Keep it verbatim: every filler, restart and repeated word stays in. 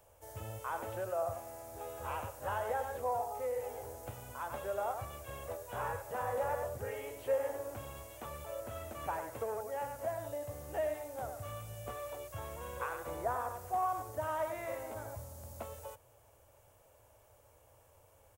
Angela, as I am talking, Angela, as I am preaching, Titonians are listening, and the art form dying.